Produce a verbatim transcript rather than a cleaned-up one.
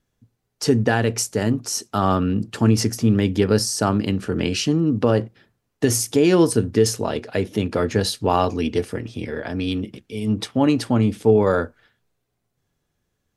to that extent, um, twenty sixteen may give us some information, but the scales of dislike, I think, are just wildly different here. I mean, in twenty twenty-four,